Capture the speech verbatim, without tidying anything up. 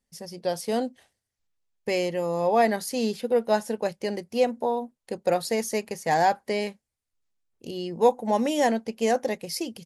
esa situación. Pero bueno, sí, yo creo que va a ser cuestión de tiempo, que procese, que se adapte. Y vos como amiga no te queda otra que sí, que